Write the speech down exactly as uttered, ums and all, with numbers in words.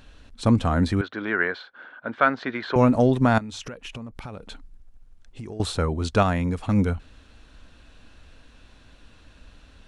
Sometimes he was delirious, and fancied he saw an old man stretched on a pallet. He also was dying of hunger.